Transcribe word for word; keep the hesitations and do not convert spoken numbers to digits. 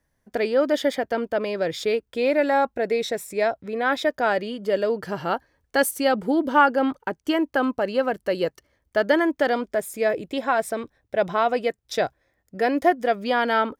त्रयोदशशतं तमे वर्षे केरल प्रदेशस्य विनाशकारि जलौघः तस्य भूभागम् अत्यन्तं पर्यवर्तयत्, तदनन्तरं तस्य इतिहासं प्रभावयत् च, गन्धद्रव्याणां